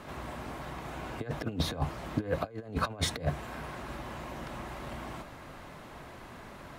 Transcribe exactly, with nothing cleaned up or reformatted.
やってるんですよ。で間にかまして